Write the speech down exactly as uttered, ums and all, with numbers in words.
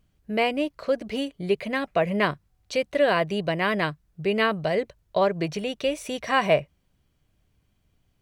मैंने खुद भी लिखना पढ़ना, चित्र आदि बनाना, बिना बल्ब और बिजली के सीखा है।